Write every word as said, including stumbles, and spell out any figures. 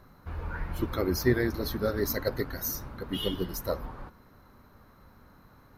Su cabecera es la ciudad de Zacatecas, capital del estado.